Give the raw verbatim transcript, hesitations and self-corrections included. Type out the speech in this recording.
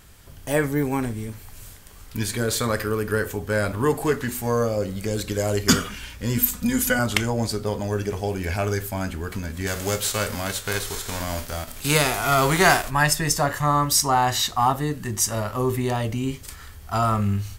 Every one of you. These guys sound like a really grateful band. Real quick before uh, you guys get out of here, any f new fans or the old ones that don't know where to get a hold of you, how do they find you? Where can they? Do you have a website, MySpace? What's going on with that? Yeah, uh, we got myspace dot com slash Ovid. It's uh, O V I D. Um,